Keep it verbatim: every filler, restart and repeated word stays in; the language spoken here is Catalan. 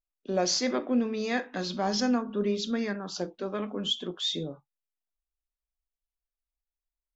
La seva economia es basa en el turisme i en el sector de la construcció.